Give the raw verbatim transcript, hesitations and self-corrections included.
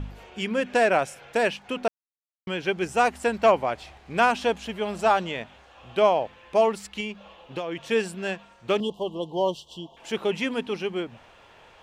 I my teraz też tutaj, żeby zaakcentować nasze przywiązanie do Polski, do ojczyzny, do niepodległości, przychodzimy tu, żeby